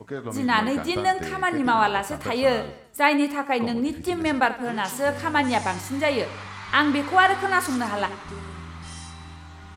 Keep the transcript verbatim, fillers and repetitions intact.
जिनानै दिन नों खामानि मावालासे थायो जायनि थाखाय नोंनि टीम मेम्बारफोरनासो खामानिया बांसिन जायो आं बेखौ आरो खोनासंनो हाला